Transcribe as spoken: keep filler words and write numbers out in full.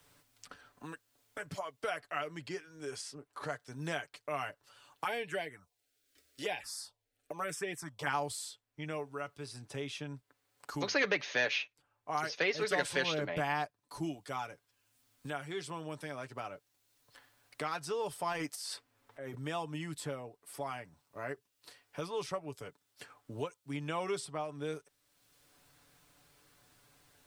Let me, let me pop back. All right, let me get in this. Let me crack the neck. All right. Iron Dragon. Yes. I'm going to say it's a Gauss, you know, representation. Cool. Looks like a big fish. All right. His face looks like a fish to me. Bat. Cool. Got it. Now, here's one, one thing I like about it. Godzilla fights a male Mewtwo flying, right? Has a little trouble with it. What we notice about this...